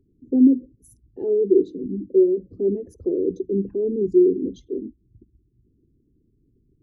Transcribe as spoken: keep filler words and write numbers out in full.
from its elevation, or Climax College in Kalamazoo, Michigan.